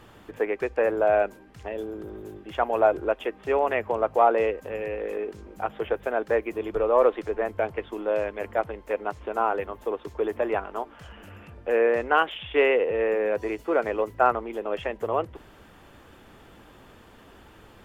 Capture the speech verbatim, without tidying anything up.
perché questa è, il, è il, diciamo, la, l'accezione con la quale eh, Associazione Alberghi del Libro d'Oro si presenta anche sul mercato internazionale, non solo su quello italiano. Eh, nasce eh, addirittura nel lontano millenovecentonovantuno